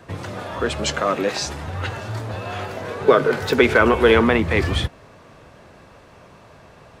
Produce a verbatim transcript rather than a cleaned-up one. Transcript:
Christmas card list. Well, to be fair, I'm not really on many people's.